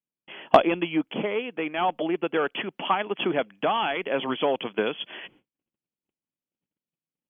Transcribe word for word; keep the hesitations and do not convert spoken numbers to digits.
Uh, in the U K, they now believe that there are two pilots who have died as a result of this.